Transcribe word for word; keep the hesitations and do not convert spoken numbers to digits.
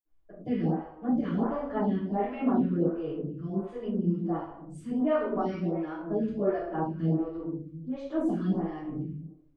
ಒತ್ತಡ ಮತ್ತೆ ಆತಂಕನ ಕಡಿಮೆ ಮಾಡ್ಕೊಳ್ಳೋಕೆ ಈ ಕೌನ್ಸೆಲಿಂಗ್‌ನಿಂದ ಸರಿಯಾದ ಉಪಾಯಗಳನ್ನ ಕಲ್ತ್ಕೊಳ್ಳೋಕ್ಕಾಗ್ತಾ ಇರೋದು ಎಷ್ಟೋ ಸಮಾಧಾನ ಆಗಿದೆ.